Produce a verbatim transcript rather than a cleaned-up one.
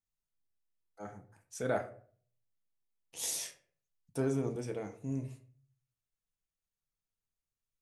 Ajá. ¿Será? Entonces, ¿de dónde será? Mm,